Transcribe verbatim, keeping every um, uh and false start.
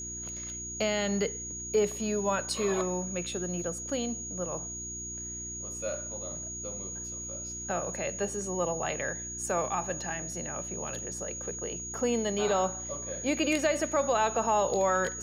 And if you want to make sure the needle's clean, a little. What's that? Hold on, don't move it so fast. Oh, okay, this is a little lighter. So oftentimes, you know, if you want to just like quickly clean the needle, ah, okay. You could use isopropyl alcohol or